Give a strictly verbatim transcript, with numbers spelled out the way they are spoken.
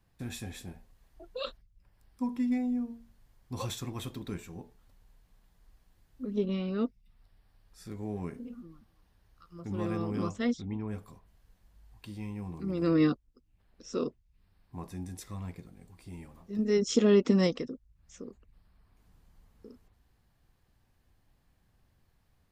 してないしてないしてない。ごきげんようの発祥の場所ってことでしょ？ごきげんよう。すごい。でもまあ、生それは、まれの親、まあ、最初、生みの親か。ごきげんようの生みの親。海の親。そう。まあ全然使わないけどね、ごきげんようなんて。全然知られてないけど。そう。